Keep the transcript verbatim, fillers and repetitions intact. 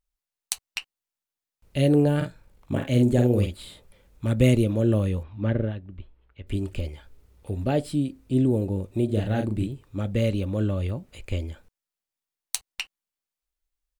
En ng'a ma en jang'wech maberie moloyo mar rugby e piny Kenya? Ombachi iluongo ni ja rugby maberie moloyo e Kenya.